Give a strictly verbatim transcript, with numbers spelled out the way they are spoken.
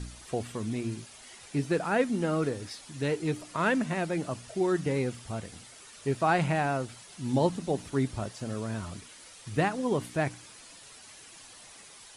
for me is that I've noticed that if I'm having a poor day of putting, if I have multiple three putts in a round, that will affect